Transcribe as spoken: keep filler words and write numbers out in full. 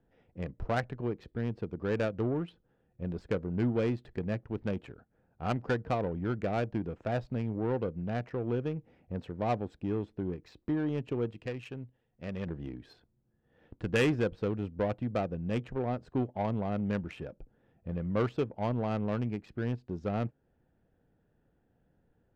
and practical experience of the great outdoors and discover new ways to connect with nature. I'm Craig Cottle, your guide through the fascinating world of natural living and survival skills through experiential education and interviews. Today's episode is brought to you by the Nature Reliance School Online Membership, an immersive online learning experience designed